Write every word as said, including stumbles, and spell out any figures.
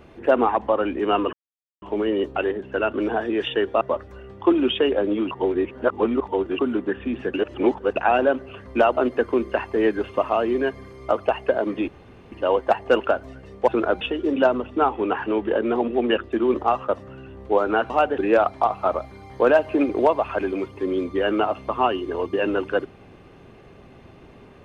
كما عبر الإمام الخميني عليه السلام إنها هي الشيطان. كل شيء يوجد كل كل دسيسة لنخبة العالم لا أن تكون تحت يد الصهاينة أو تحت أمريكا أو تحت الغرب. شيء لامسناه نحن بأنهم هم يقتلون آخر وناس هذا رياء آخر، ولكن وضح للمسلمين بأن الصهاينة وبأن الغرب